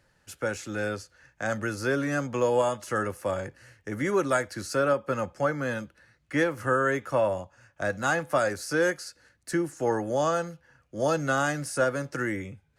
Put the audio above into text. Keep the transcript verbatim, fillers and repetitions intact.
specialist and Brazilian blowout certified. If you would like to set up an appointment, give her a call at nine five six, two four one, one nine seven three.